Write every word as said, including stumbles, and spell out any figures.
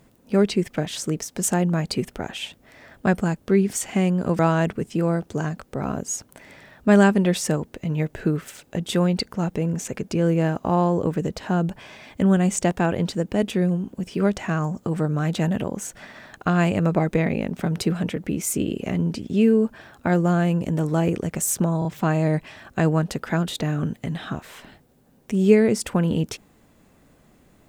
Your toothbrush sleeps beside my toothbrush. My black briefs hang overawed with your black bras. My lavender soap and your poof, a joint-glopping psychedelia all over the tub, and when I step out into the bedroom with your towel over my genitals, I am a barbarian from two hundred B C, and you are lying in the light like a small fire I want to crouch down and huff. The year is twenty eighteen.